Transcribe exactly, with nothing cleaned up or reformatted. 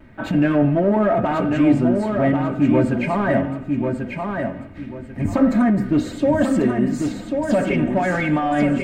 to know more about Jesus when he was a child. He was a child. And sometimes the sources such inquiry minds